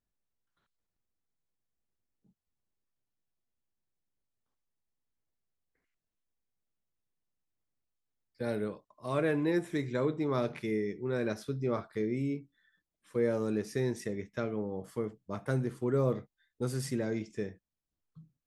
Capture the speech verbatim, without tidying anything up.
Claro, ahora en Netflix la última que, una de las últimas que vi fue Adolescencia, que está como, fue bastante furor. No sé si la viste.